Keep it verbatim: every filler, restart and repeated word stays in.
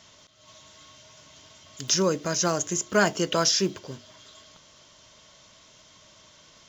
джой пожалуйста исправь эту ошибку